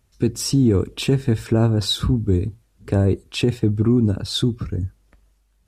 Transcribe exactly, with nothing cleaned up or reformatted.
Specio ĉefe flava sube kaj ĉefe bruna supre.